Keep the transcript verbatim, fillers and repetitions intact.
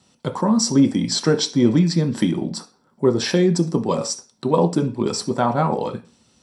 Across Lethe stretched the Elysian fields, where the shades of the blest dwelt in bliss without alloy.